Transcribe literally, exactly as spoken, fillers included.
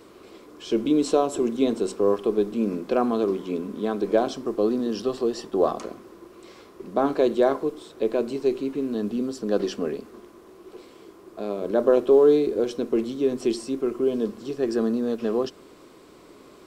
Shërbimi i sas së urgjencës për ortopedinë, traumatologjinë janë të gatshëm për pëllimin e çdo lloji situate. Banka e gjakut e ka gjithë ekipin në ndihmës nga dishmëri. Laboratori është në përgjigje dhe në cilësi për kryen e gjithë ekzaminimeve të nevojshme.